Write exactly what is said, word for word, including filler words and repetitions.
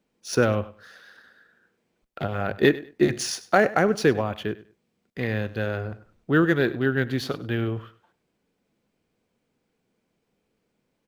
So, uh, it it's I I would say watch it, and, uh, we were gonna we were gonna do something new